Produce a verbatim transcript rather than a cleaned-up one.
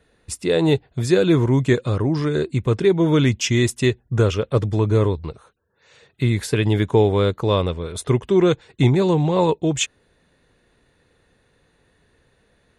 Крестьяне взяли в руки оружие и потребовали чести даже от благородных. Их средневековая клановая структура имела мало общего